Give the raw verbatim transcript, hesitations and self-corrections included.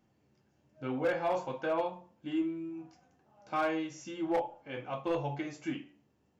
The Warehouse Hotel Lim Tai See Walk and Upper Hokkien Street